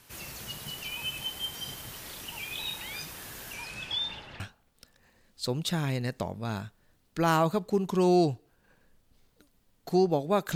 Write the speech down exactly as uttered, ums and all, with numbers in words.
สมชายนะตอบว่าเปล่าครับคุณครูครูบอกว่า